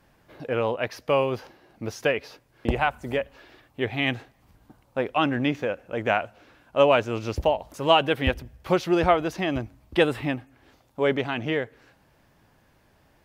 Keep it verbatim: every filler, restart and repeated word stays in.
it'll expose mistakes. You have to get your hand like underneath it like that. Otherwise it'll just fall. It's a lot different. You have to push really hard with this hand and get this hand way behind here.